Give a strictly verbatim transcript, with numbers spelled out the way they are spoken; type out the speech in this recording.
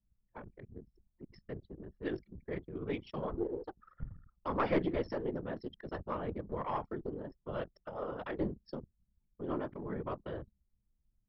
how big this extension this is compared to Elite Sean. Um, I heard you guys send me the message because I thought I'd get more offers than this, but uh, I didn't, so we don't have to worry about that.